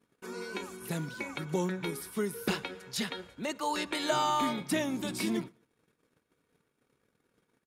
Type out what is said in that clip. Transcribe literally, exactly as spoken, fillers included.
Zambia, we born those first. Ja, make a we belong. Ten the